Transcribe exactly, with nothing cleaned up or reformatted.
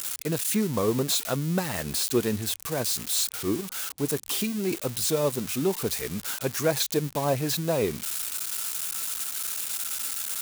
In a few moments a man stood in his presence, who, with a keenly observant look at him, addressed him by his name.